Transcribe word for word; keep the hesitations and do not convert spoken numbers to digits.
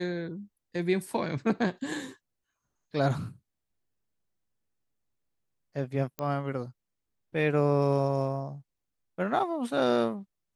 eh, es bien fome. Claro, es bien fome, en verdad. Pero, pero no, o sea,